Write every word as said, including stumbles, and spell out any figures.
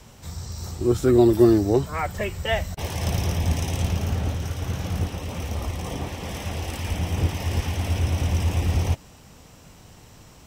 Let's stick on the green, boy. I'll take that.